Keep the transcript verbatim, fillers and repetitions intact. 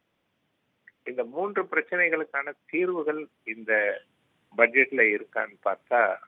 இந்த மூன்று பிரச்சனைகளுக்கான தீர்வுகள் இந்த பட்ஜெட்ல இருக்கான்னு பார்த்தா